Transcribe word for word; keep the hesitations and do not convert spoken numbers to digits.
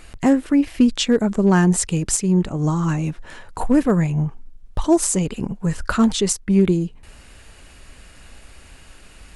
Every feature of the landscape seemed alive, quivering, pulsating with conscious beauty.